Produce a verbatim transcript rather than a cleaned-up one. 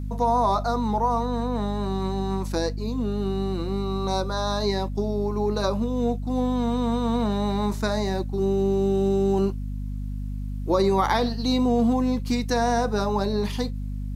قضى أمرا فإنما يقول له كن فيكون ويعلمه الكتاب والحكمة